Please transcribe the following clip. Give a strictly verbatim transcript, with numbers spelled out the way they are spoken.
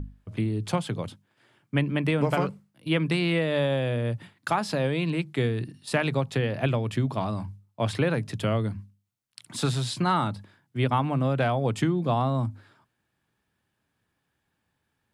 at blive tossegodt. Men, men det er jo Hvorfor? En bal- Jamen, det, øh, græs er jo egentlig ikke øh, særlig godt til alt over tyve grader, og slet ikke til tørke. Så så snart vi rammer noget, der er over tyve grader,